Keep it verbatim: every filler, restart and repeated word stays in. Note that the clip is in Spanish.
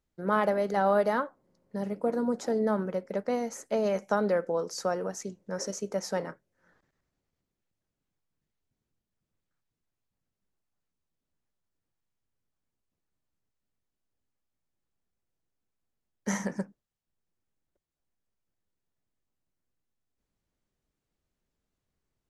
Marvel ahora, no recuerdo mucho el nombre, creo que es eh, Thunderbolts o algo así, no sé si te suena.